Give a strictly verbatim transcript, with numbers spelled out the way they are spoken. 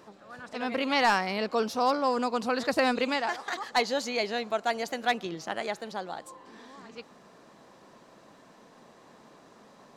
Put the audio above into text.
Bueno, estem en primera, eh? El consol o no consol és que estem en primera. No? Això sí, això és important, ja estem tranquils, ara ja estem salvats.